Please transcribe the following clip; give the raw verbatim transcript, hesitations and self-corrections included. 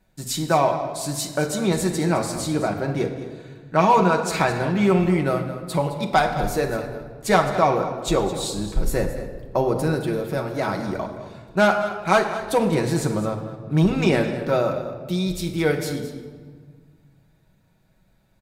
十七到十七，呃，今年是减少十七个百分点。然后呢，产能利用率呢，从 百分之百 呢降到了 百分之九十。哦，我真的觉得非常讶异哦。那它重点是什么呢？明年的第一季、第二季